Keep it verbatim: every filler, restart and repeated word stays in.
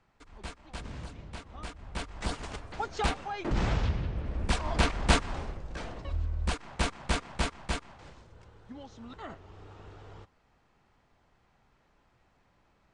Watch out, wait! You want some liquor?